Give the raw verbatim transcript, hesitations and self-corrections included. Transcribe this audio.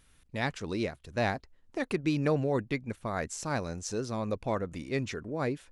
Naturally, after that, there could be no more dignified silences on the part of the injured wife,